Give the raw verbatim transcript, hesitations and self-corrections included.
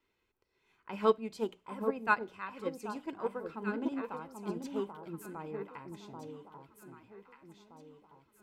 I hope you take every thought captive so you can overcome limiting thoughts and take inspired action.